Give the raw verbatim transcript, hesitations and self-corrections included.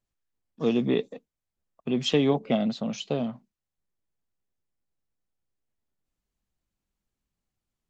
Öyle bir öyle bir şey yok yani sonuçta ya.